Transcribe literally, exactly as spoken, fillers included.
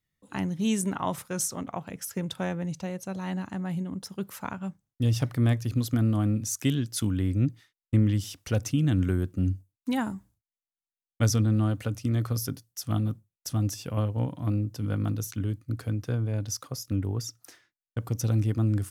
ein Riesenaufriss und auch extrem teuer, wenn ich da jetzt alleine einmal hin und zurück fahre. Ja, ich habe gemerkt, ich muss mir einen neuen Skill zulegen, nämlich Platinen löten. Ja. Weil so eine neue Platine kostet zweihundertzwanzig Euro und wenn man das löten könnte, wäre das kostenlos. Ich habe Gott sei Dank jemanden gefunden,